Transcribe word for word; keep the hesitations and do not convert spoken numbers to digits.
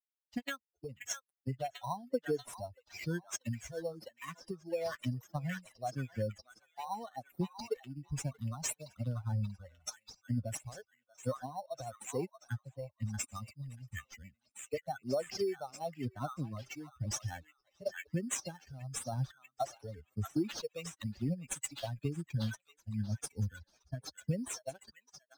Yes, they've got all the good stuff, shirts and polos, activewear, and fine leather goods, all at fifty to eighty percent less than other high-end brands. And the best part? They're all about safe, ethical, and responsible manufacturing. Get that luxury vibe without the luxury price tag. Hit up quince.com slash upgrade for free shipping and three hundred sixty-five day returns on your next order. That's quince.com